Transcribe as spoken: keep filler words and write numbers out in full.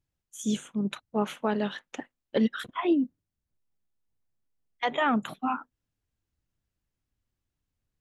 S'ils font trois fois leur taille. Leur taille? Attends, trois.